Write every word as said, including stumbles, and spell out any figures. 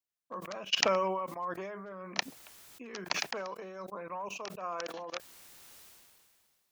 Ernesto Margevin, Hughes fell ill and also died while they